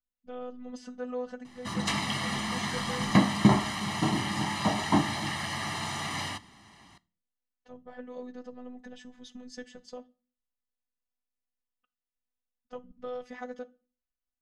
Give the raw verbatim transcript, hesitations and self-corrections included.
ده الممثل ده اللي هو خد الجايزة الأوسكار باين. طب حلو أوي ده. طب أنا ممكن أشوفه، اسمه انسبشن صح؟ طب في حاجة